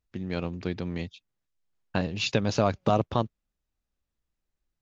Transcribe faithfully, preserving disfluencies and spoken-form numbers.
Bilmiyorum duydun mu hiç? Hani işte mesela bak Darpan